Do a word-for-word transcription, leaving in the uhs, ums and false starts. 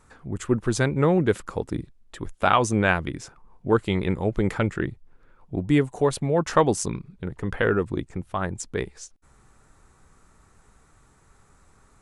which would present no difficulty to a thousand navvies working in open country, will be of course more troublesome in a comparatively confined space.